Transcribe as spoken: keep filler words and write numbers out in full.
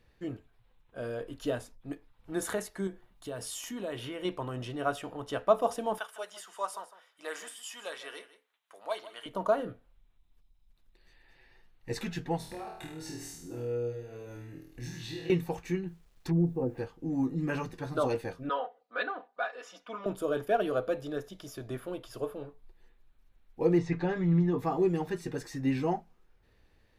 une euh, et qui a, ne, ne serait-ce que qui a su la gérer pendant une génération entière, pas forcément faire fois dix ou fois cent, il a juste su la gérer, pour moi il est méritant quand même. Est-ce que tu penses pas que c'est euh, juste gérer une fortune, tout le monde saurait le faire, ou une majorité de personnes saurait le faire? Non, mais non, bah, si tout le monde saurait le faire, il n'y aurait pas de dynastie qui se défont et qui se refont. Ouais, mais c'est quand même une minorité. Enfin, ouais, mais en fait, c'est parce que c'est des gens